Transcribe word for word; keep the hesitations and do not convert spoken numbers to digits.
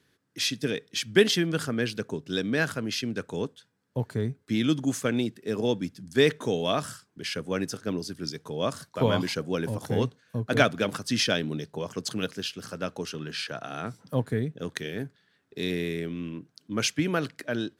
שתראה, בין שבעים וחמש דקות ל-מאה וחמישים דקות, אוקיי. פעילות גופנית, אירובית וכוח, בשבוע אני צריך גם להוסיף לזה כוח, פעמיים בשבוע לפחות. אוקיי, אוקיי. אגב, גם חצי שעה אימוני כוח, לא צריכים ללכת לחדר כושר לשעה. אוקיי. אוקיי. משפיעים על, על